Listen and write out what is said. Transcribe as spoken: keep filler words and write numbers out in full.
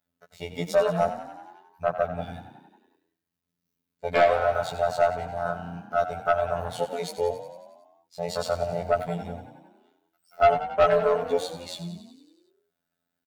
At higit sa lahat, napagmahal. Kagaya na ng sinasabi ng ating Panginoong Jesucristo sa isa sa mga Ebanghelyo, ang Panginoong Diyos mismo